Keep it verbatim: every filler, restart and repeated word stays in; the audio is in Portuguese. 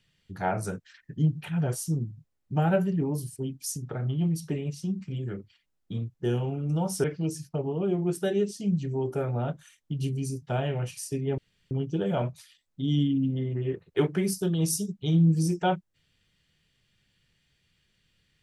em casa. E, cara, assim, maravilhoso. Foi, assim, para mim, uma experiência incrível. Então, nossa, é que você falou, eu gostaria sim de voltar lá e de visitar, eu acho que seria muito legal. E eu penso também assim em visitar